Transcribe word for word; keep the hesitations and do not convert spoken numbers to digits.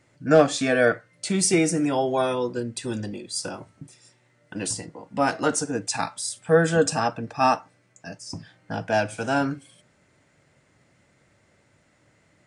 No, she had her two stays in the old world and two in the new, so understandable. But let's look at the tops. Persia, Top, and Pop. That's not bad for them.